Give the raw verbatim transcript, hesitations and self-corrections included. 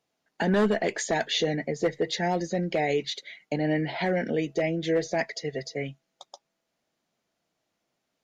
Another exception is if the child is engaged in an inherently dangerous activity.